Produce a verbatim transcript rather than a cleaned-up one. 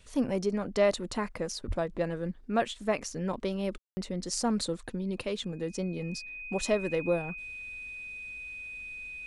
I think they did not dare to attack us, replied Glenarvan, much vexed at not being able to enter into some sort of communication with those Indians, whatever they were.